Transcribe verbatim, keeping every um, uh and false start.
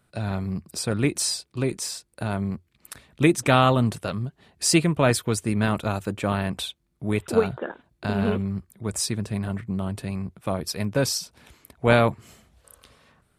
Um, so let's let's um, let's garland them. Second place was the Mount Arthur Giant Weta, Weta. Um, mm-hmm. with one thousand seven hundred nineteen votes. And this, well,